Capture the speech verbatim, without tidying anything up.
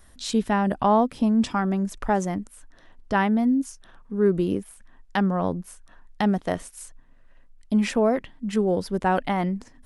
She found all King Charming's presents, diamonds, rubies, emeralds, amethysts, in short, jewels without end.